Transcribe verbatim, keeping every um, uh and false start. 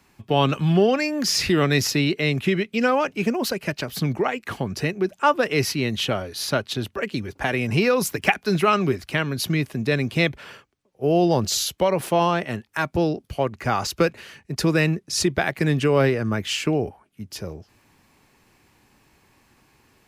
On mornings here on S E N Q. But you know what? You can also catch up some great content with other S E N shows, such as Brekkie with Paddy and Heels, The Captain's Run with Cameron Smith and Denon Kemp, all on Spotify and Apple Podcasts. But until then, sit back and enjoy, and make sure you tell